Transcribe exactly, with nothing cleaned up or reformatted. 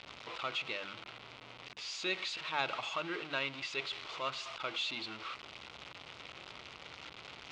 touch again. Six had one hundred ninety-six plus touch season.